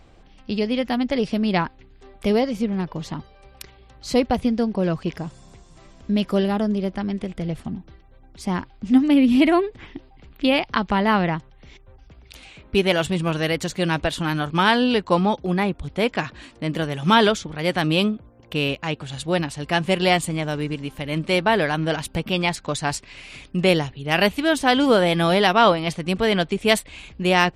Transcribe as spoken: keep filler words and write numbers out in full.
Y yo directamente le dije, mira, te voy a decir una cosa. Soy paciente oncológica. Me colgaron directamente el teléfono. O sea, no me dieron pie a palabra. Pide los mismos derechos que una persona normal, como una hipoteca. Dentro de lo malo, subraya también que hay cosas buenas. El cáncer le ha enseñado a vivir diferente, valorando las pequeñas cosas de la vida. Recibe un saludo de Noel Abao en este tiempo de noticias de